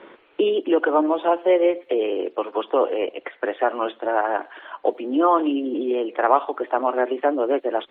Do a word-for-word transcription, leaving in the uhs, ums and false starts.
Y lo que vamos a hacer es, eh, por supuesto, eh, expresar nuestra opinión y, y el trabajo que estamos realizando desde la